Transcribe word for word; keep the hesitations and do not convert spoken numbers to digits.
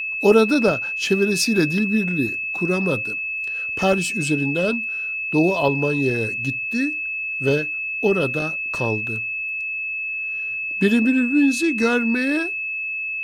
Orada da çevresiyle dil birliği kuramadı. Paris üzerinden Doğu Almanya'ya gitti ve orada kaldı. Birbirimizi görmeye